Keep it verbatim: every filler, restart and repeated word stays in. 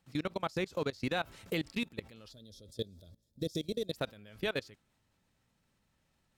y uno coma seis obesidad, el triple que en los años ochenta. De seguir en esta tendencia, de seguir